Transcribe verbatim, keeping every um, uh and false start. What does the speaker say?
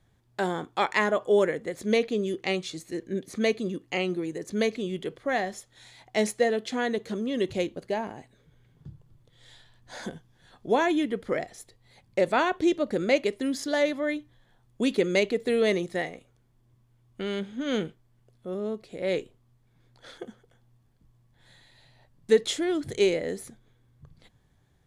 um, are out of order, that's making you anxious, that's making you angry, that's making you depressed, instead of trying to communicate with God. Why are you depressed? If our people can make it through slavery, we can make it through anything. Mm-hmm. Okay. The truth is,